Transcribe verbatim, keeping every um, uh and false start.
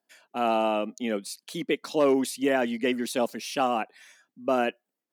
Um, you know, keep it close. Yeah, you gave yourself a shot, but